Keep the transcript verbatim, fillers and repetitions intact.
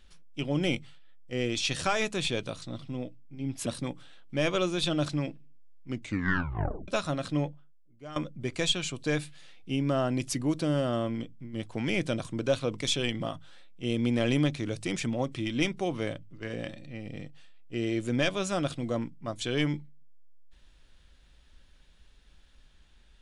עירוני, שחי את השטח, אנחנו נמצא, אנחנו, מעבר לזה שאנחנו מכירים בטח, אנחנו גם בקשר שוטף עם הנציגות המקומית, אנחנו בדרך כלל בקשר עם המנהלים הקהילתיים שמאוד פעילים פה, ו, ו, ומעבר לזה אנחנו גם מאפשרים